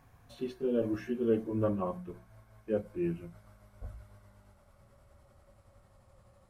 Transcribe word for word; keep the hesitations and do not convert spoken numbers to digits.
Assistere all'uscita del condannato, è atteso.